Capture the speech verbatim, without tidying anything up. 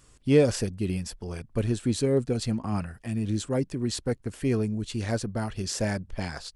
"Yeah," said Gideon Spilett, "but his reserve does him honor, and it is right to respect the feeling which he has about his sad past.